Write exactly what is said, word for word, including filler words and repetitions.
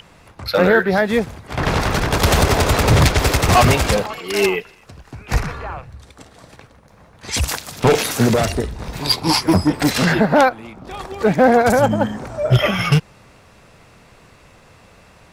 Right here, behind you. On me? Yeah. Oh, in the basket.